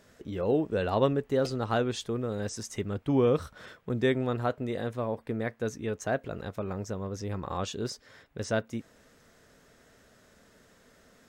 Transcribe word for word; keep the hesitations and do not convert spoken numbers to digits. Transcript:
yo, wir labern mit der so eine halbe Stunde und dann ist das Thema durch. Und irgendwann hatten die einfach auch gemerkt, dass ihr Zeitplan einfach langsamer, was sich am Arsch ist, weshalb die